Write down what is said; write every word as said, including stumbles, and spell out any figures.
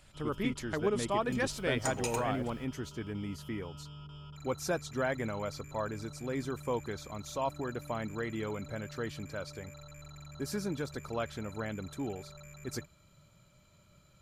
To repeat, I would have started yesterday had you arrived. Anyone interested in these fields. What sets Dragon O S apart is its laser focus on software-defined radio and penetration testing. This isn't just a collection of random tools, it's a